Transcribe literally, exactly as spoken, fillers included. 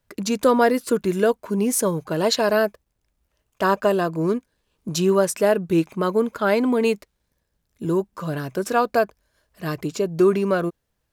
जितो मारीत सुटिल्लो खुनी संवकला शारांत. ताका लागून जीव आसल्यार भीक मागून खायन म्हणीत लोक घरांतच रावतात रातीचे दडी मारून.